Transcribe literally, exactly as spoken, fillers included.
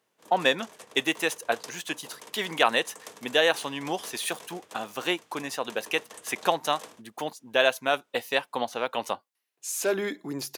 en mème et déteste à juste titre Kevin Garnett, mais derrière son humour, c'est surtout un vrai connaisseur de basket. C'est Quentin du compte Dallas Mav F R. Comment ça va, Quentin ? Salut Winston.